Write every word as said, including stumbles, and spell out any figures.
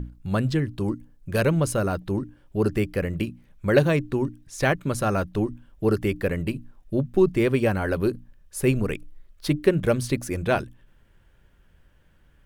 மஞ்சள் தூள், கரம் மசாலா தூள் ஒரு தேக்கரண்டி, மிளகாய் தூள், சாட் மசாலா தூள் ஒரு தேக்கரண்டி, உப்பு தேவையான அளவு. செய்முறை: சிக்கன் ட்ரம்ஸ்டிக்ஸ் என்றால்